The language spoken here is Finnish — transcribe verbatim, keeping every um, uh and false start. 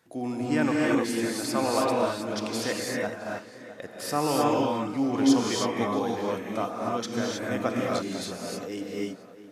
Kun hieno piirre sieltä salolaista on myöskin se, että, että Salo on juuri sopiva koko, jotta myöskään negatiiviset asiat ei, ei